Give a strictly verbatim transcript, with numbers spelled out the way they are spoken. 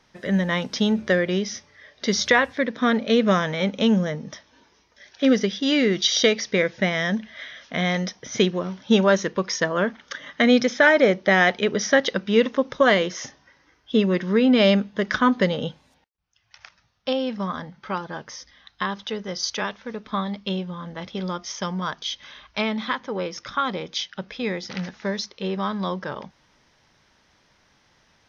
in the nineteen thirties to Stratford-upon-Avon in England. He was a huge Shakespeare fan, and see, well, he was a bookseller, and he decided that it was such a beautiful place, he would rename the company Avon Products after the Stratford-upon-Avon that he loved so much. Anne Hathaway's cottage appears in the first Avon logo.